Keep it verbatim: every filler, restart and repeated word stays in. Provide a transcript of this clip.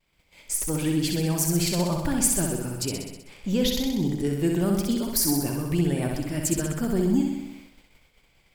Stworzyliśmy ją z myślą o Państwa wygodzie. Jeszcze nigdy wygląd i obsługa mobilnej aplikacji bankowej nie...